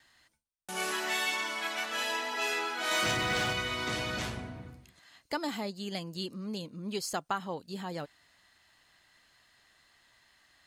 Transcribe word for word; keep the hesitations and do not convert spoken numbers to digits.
今日係二零二五年五月十八號，以下由